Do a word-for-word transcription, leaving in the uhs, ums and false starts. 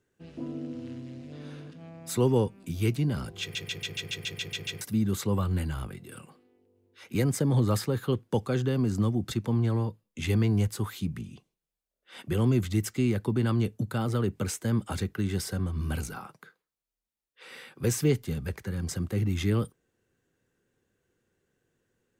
Slovo jedináčeství doslova nenáviděl. Jen jsem ho zaslechl, pokaždé mi znovu připomnělo, že mi něco chybí. Bylo mi vždycky, jako by na mě ukázali prstem a řekli, že jsem mrzák. Ve světě, ve kterém jsem tehdy žil,